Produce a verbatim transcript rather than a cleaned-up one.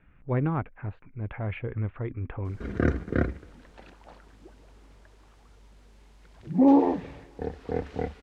Why not? Asked Natasha in a frightened tone.